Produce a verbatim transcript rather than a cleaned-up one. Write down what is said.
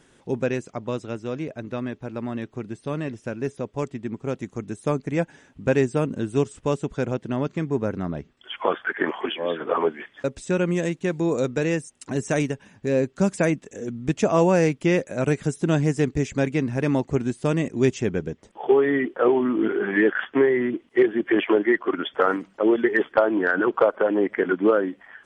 او برس عباس غزالی اندام پارلمان کردستان لسر لیستا پارتی دموکراتی کردستان کریا برزان زور سپاس و بخیر هاتنامات کن بو برنامه سپاس تکیم خوش سلامت بیست بسیار میایی که بو برز سعید کاک سعید بچه آواه که رکخستنا هزم پیشمرگن هرما کردستان و چه ببد خوی او رکخستنی هزی پیشمرگی کردستان اول استانیا لو کاتانه که لدوای